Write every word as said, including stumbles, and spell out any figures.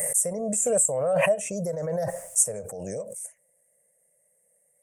senin bir süre sonra her şeyi denemene sebep oluyor.